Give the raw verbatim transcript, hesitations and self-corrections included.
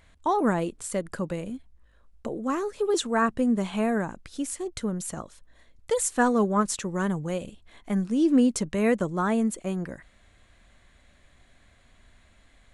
"All right," said Kobe. But while he was wrapping the hare up, he said to himself, "This fellow wants to run away and leave me to bear the lion's anger."